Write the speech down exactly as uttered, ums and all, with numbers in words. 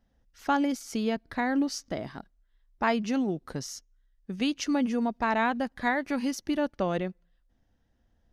Falecia Carlos Terra, pai de Lucas, vítima de uma parada cardiorrespiratória